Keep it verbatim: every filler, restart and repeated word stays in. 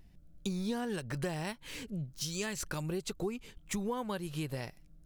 इ'यां लगदा ऐ जि'यां इस कमरे च कोई चूहा मरी गेदा ऐ।